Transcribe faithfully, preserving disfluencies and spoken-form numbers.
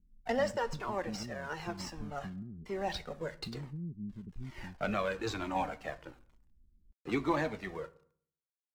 Unless that's an order, sir, I have some uh, theoretical work to do. Uh, no, it isn't an order, Captain. You go ahead with your work.